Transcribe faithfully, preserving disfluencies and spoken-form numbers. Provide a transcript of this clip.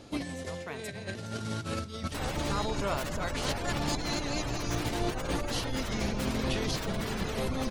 Still transmitted. Novel drugs are detected.